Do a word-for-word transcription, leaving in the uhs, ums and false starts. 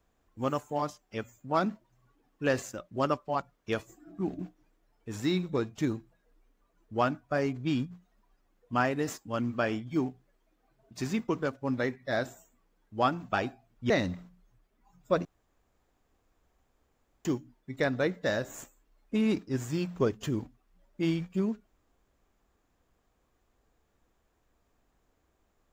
one upon f one plus one upon f two is equal to one by v minus one by u, which is equal to f one write as one by n. For two, we can write as P is equal to P two